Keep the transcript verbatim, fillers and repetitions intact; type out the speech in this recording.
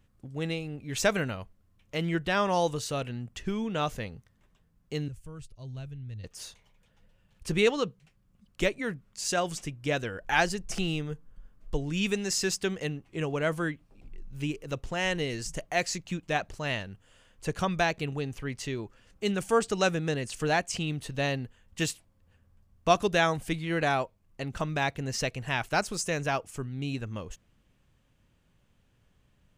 winning, you're seven and oh, and you're down all of a sudden two nothing in the first eleven minutes. To be able to get yourselves together as a team, believe in the system, and you know whatever the the plan is, to execute that plan, to come back and win three two in the first eleven minutes, for that team to then just buckle down, figure it out, and come back in the second half. That's what stands out for me the most.